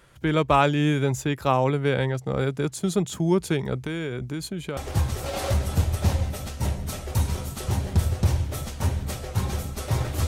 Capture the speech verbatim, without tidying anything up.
spiller bare lige den sikre aflevering og sådan noget. Jeg, jeg synes sådan ture-ting, og det, det synes jeg...